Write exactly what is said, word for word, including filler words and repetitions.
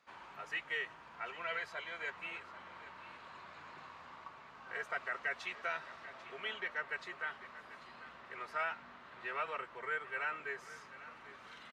Así que alguna vez salió de aquí esta carcachita, humilde carcachita, que nos ha llevado a recorrer grandes